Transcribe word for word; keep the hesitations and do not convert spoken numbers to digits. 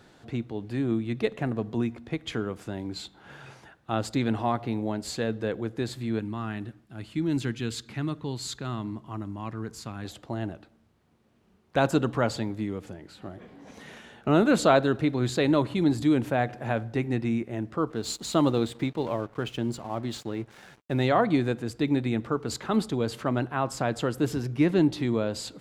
people do, you get kind of a bleak picture of things. Uh, Stephen Hawking once said that with this view in mind, uh, humans are just chemical scum on a moderate-sized planet. That's a depressing view of things, right? On the other side, there are people who say, no, humans do in fact have dignity and purpose. Some of those people are Christians, obviously, and they argue that this dignity and purpose comes to us from an outside source. This is given to us